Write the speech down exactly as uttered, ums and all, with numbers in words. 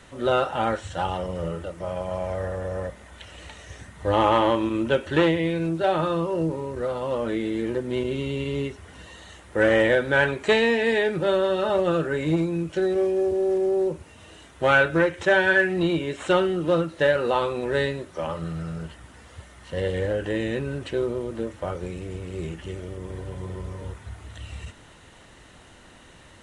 La our Saldabar from the plains of royal mead, brave men came hurrying through, while Britannia's sons with their long-range guns sailed into the foggy dew.